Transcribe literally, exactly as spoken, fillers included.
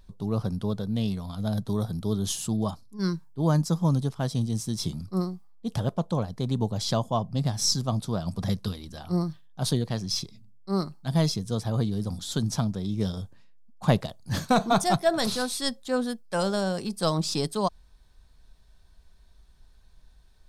读了很多的内容啊，当然读了很多的书啊，嗯，读完之后呢，就发现一件事情，嗯，你打开巴肚来，对，你没给它消化，没给它释放出来，不太对，你知道吗？嗯，啊，所以就开始写，嗯，那开始写之后才会有一种顺畅的一个快感。你这根本就是就是得了一种写作